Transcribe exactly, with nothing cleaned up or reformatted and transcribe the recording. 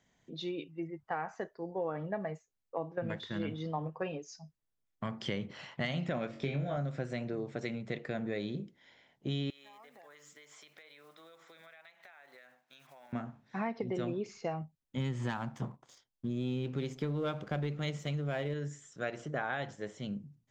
de visitar Setúbal ainda, mas obviamente de, de nome conheço. Ok. É, então, eu fiquei um ano fazendo, fazendo intercâmbio aí. E depois desse período eu fui morar na Itália, em Roma. Ai, que Então, delícia! exato. E por isso que eu acabei conhecendo várias, várias cidades, assim.